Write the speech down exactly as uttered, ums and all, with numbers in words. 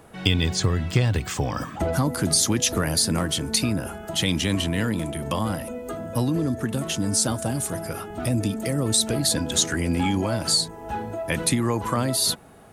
in its organic form. How could switchgrass in Argentina change engineering in Dubai, aluminum production in South Africa, and the aerospace industry in the U S? At T. Rowe Price,